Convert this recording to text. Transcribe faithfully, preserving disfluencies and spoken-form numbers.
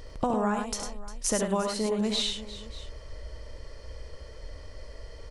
"All right," said a voice in English.